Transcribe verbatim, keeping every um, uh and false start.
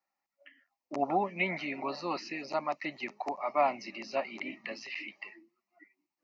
ubu n'ingingo zose z'amategeko abanziriza iri ndazifite